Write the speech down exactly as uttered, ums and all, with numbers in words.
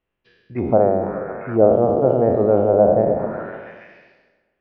diferent. I el nostre mètode de